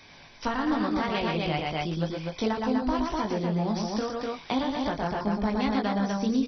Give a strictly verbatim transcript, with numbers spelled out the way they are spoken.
Faranno notare ai detective che la comparsa del mostro era stata accompagnata da un sinistro